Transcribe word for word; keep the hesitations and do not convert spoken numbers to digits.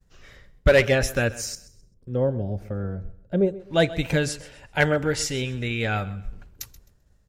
But I guess that's normal for, I mean, like, because I remember seeing the, um,